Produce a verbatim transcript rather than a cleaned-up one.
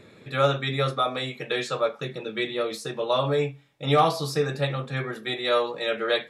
There are other videos by me. You can do so by clicking the video you see below me. And you also see the Technotubers video in a direct